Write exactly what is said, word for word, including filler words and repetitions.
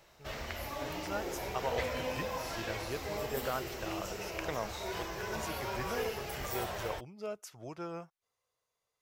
Umsatz, aber auch Gewinn generiert wurde, der gar nicht da ist. Genau. Und diese Gewinne und diese, dieser Umsatz wurde